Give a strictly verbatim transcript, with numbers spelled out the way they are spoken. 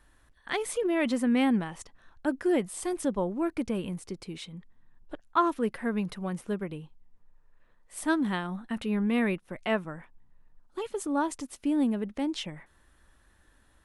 I see marriage as a man must, a good, sensible, workaday institution, but awfully curbing to one's liberty. Somehow, after you're married forever, life has lost its feeling of adventure.